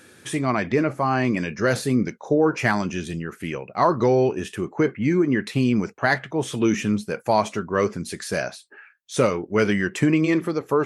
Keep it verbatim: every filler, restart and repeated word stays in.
focusing on identifying and addressing the core challenges in your field. Our goal is to equip you and your team with practical solutions that foster growth and success. So, whether you're tuning in for the first